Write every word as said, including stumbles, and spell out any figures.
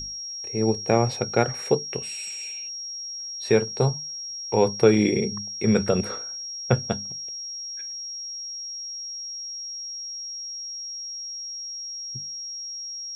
Te gustaba sacar fotos, ¿cierto? ¿O estoy inventando?